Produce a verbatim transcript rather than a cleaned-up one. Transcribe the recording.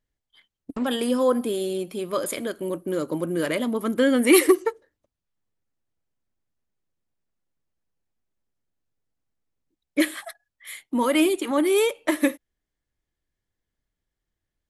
Nếu mà ly hôn thì thì vợ sẽ được một nửa của một nửa, đấy là một phần tư còn gì. Mỗi đi chị, mỗi đi.